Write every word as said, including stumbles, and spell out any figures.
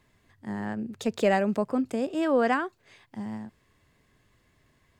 eh, chiacchierare un po' con te. E ora eh,